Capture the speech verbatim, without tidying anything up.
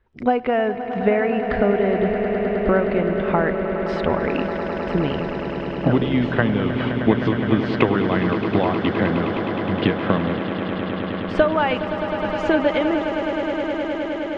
Like a very coded, broken heart story to me. What do you kind of, what's the, the storyline or plot you kind of get from it? So like, so the image